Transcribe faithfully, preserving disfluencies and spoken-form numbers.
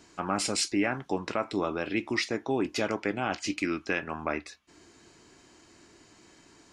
Hamazazpian kontratua berrikusteko itxaropena atxiki dute nonbait.